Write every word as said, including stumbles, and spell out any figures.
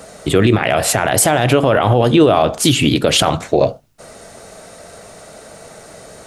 也就立马要下来，下来之后，然后又要继续一个上坡。